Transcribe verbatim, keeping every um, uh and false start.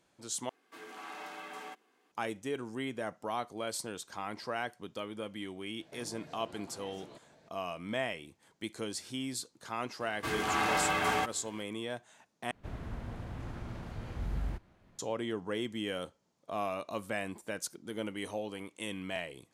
the smart. I did read that Brock Lesnar's contract with W W E isn't up until uh, May because he's contracted to WrestleMania and Saudi Arabia uh, event that's they're going to be holding in May.